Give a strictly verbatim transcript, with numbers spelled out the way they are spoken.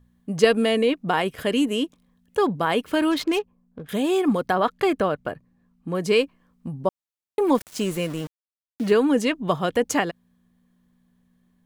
जब मैंने बाइक खरीदी तो बाइक फरोश ने गैर मुतवक्के तौर पर मुझे बहुत सी मुफ्त चीज़ें दीं जो मुझे बहुत अच्छा लगा।